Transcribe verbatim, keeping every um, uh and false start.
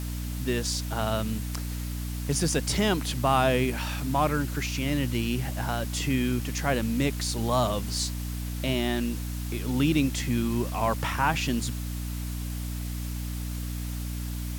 this um, it's this attempt by modern Christianity uh, to to try to mix loves, and leading to our passions